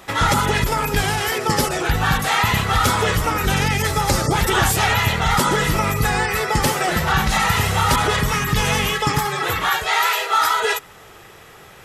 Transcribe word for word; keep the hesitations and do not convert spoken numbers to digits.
With my name on it. With my name on it. With my name on it. What do you say? With my name on it. With my name on it. With my name on it. With my name on it.